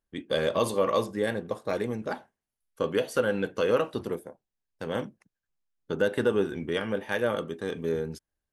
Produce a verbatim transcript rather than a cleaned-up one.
بيبقى اصغر، قصدي يعني الضغط عليه من تحت، فبيحصل ان الطياره بتترفع. تمام. فده كده بي- بيعمل حاجه بت...